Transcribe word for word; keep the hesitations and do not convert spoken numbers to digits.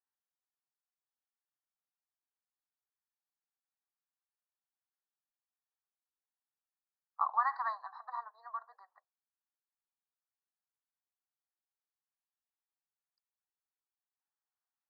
آه، وأنا كمان أنا باحب الهالوفينو برضه جدًا.